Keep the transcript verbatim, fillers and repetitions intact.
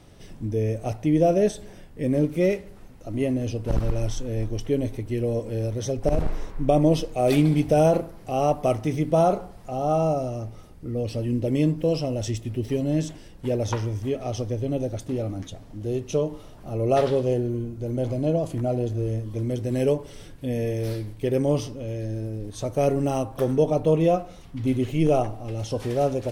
de actividades en el que, también es otra de las eh, cuestiones que quiero eh, resaltar, vamos a invitar a participar a los ayuntamientos, a las instituciones y a las asoci- asociaciones de Castilla-La Mancha. De hecho, a lo largo del, del mes de enero, a finales de, del mes de enero, eh, queremos eh, sacar una convocatoria dirigida a la sociedad de